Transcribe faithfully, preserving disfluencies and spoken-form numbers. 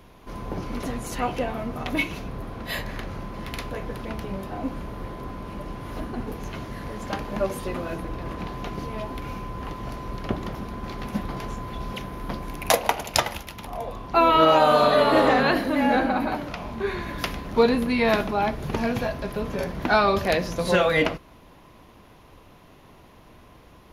It's top down bobbing. Like the thinking tongue. It helps stabilize the camera. Yeah. Oh. Oh. Yeah. What is the uh, black? How does that a filter? Oh, okay. It's just a whole. So it.